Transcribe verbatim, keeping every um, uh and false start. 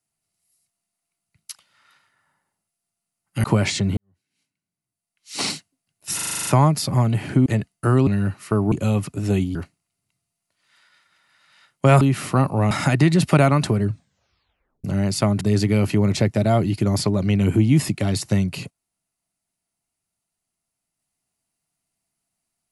A question here. Thoughts on who an earlier for Rookie of the Year? Well, the front run. I did just put out on Twitter. All right, so on two days ago, if you want to check that out, you can also let me know who you th- guys think